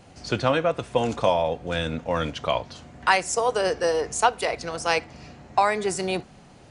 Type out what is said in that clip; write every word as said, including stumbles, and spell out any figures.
So tell me about the phone call when Orange called. I saw the, the subject and it was like, Orange is a new